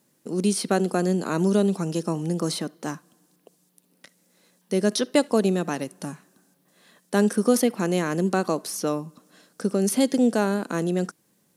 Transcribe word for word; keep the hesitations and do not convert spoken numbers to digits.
우리 집안과는 아무런 관계가 없는 것이었다. 내가 쭈뼛거리며 말했다. 난 그것에 관해 아는 바가 없어. 그건 새든가 아니면